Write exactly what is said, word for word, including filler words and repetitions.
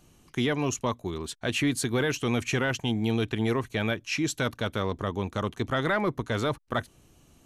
явно успокоилась. Очевидцы говорят, что на вчерашней дневной тренировке она чисто откатала прогон короткой программы, показав практически